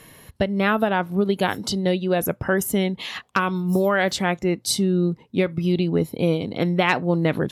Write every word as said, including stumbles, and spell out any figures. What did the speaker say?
But now that I've really gotten to know you as a person, I'm more attracted to your beauty within, and that will never